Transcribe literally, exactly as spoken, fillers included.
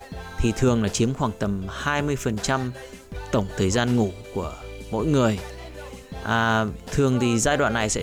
thì thường là chiếm khoảng tầm hai mươi phần trăm tổng thời gian ngủ của mỗi người. À, thường thì giai đoạn này sẽ